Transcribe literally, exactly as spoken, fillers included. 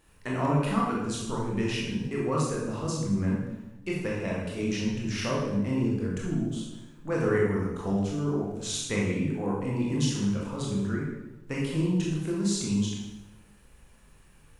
And on account of this prohibition, it was that the husbandmen, if they had occasion to sharpen any of their tools, whether it were the coulter or the spade or any instrument of husbandry, they came to the Philistines.